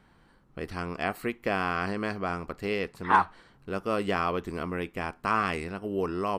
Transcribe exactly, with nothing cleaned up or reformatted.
ไปทางแอฟริกาใช่ไหมบางประเทศใช่ไหมแล้วก็ยาวไปถึงอเมริกาใต้แล้วก็วนรอบ